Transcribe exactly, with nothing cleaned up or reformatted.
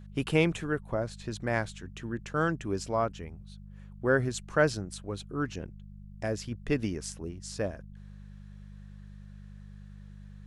he came to request his master to return to his lodgings, where his presence was urgent, as he piteously said.